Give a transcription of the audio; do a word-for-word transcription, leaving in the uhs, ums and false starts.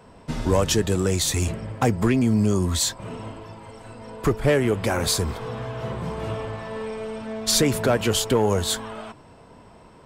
Roger de Lacy, I bring you news. Prepare your garrison. Safeguard your stores.